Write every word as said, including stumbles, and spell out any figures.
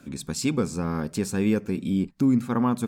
Спасибо за те советы и ту информацию,